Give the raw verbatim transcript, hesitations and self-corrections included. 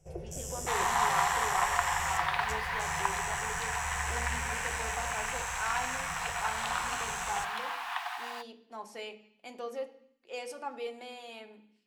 difícil cuando uno va a probar biología biológica porque un bicho puede pasarse años y años intentando y no sé, entonces eso también me,